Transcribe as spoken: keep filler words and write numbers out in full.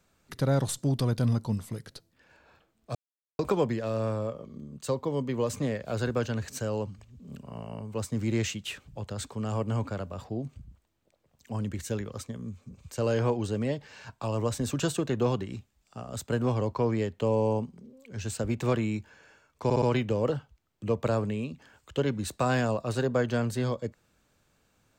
které rozpoutaly tenhle konflikt? Celkovo by, celkovo by vlastne Azerbajdžan chcel vlastne vyriešiť otázku Náhorného Karabachu. Oni by chceli vlastne celé jeho územie, ale vlastne súčasťou tej dohody spred dvoch rokov je to, že sa vytvorí koridor dopravný, ktorý by spájal Azerbajdžan s jeho